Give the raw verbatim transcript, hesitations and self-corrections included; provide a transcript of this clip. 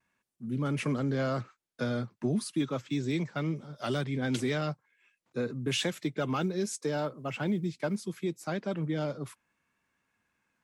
wie man schon an der äh, Berufsbiografie sehen kann, Aladin ein sehr äh, beschäftigter Mann ist, der wahrscheinlich nicht ganz so viel Zeit hat und wir